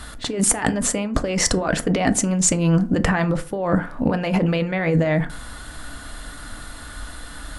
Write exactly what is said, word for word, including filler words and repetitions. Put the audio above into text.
She had sat in the same place to watch the dancing and singing the time before, when they had made merry there.